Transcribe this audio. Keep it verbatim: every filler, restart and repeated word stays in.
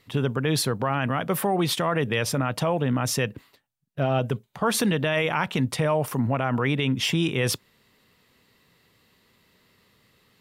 to the producer, Brian, right before we started this, and I told him, I said, uh, the person today, I can tell from what I'm reading, she is